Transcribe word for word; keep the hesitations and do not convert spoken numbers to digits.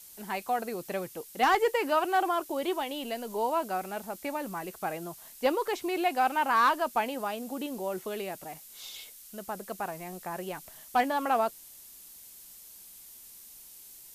ഹൈക്കോടതി ഉത്തരവിട്ടു. രാജ്യത്തെ ഗവർണർമാർക്ക് ഒരു പണിയില്ലെന്ന് ഗോവ ഗവർണർ സത്യപാൽ മാലിക് പറയുന്നു. ജമ്മു കശ്മീരിലെ ഗവർണർ ആകെ പണി വൈൻകുടിയും ഗോൾഫ് കളിയാത്രേ. എന്ന് പതുക്കെ പറ, ഞങ്ങൾക്ക് അറിയാം. പണ്ട് നമ്മുടെ